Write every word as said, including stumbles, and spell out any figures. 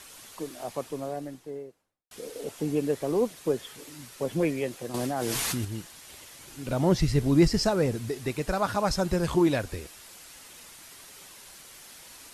afortunadamente estoy bien de salud, pues, pues muy bien, fenomenal. Uh-huh. Ramón, si se pudiese saber, ¿de, de qué trabajabas antes de jubilarte?